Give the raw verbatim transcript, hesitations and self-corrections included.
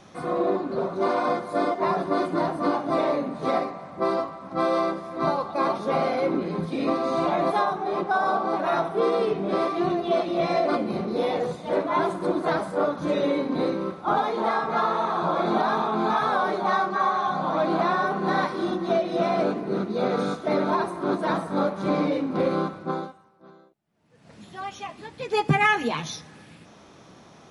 Pokażemy dzisiaj, co my potrafimy i nie jednym jeszcze was tu zaskoczymy. Oj lama, oj lama, oj lama, oj lama i nie jednym jeszcze was tu zaskoczymy. Zosia, co ty wyprawiasz?